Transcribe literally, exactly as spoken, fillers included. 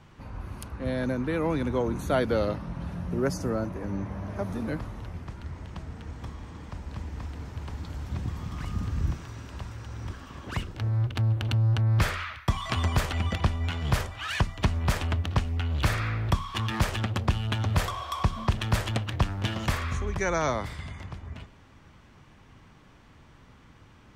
And then later on, we're gonna go inside the, the restaurant and have dinner. So we got a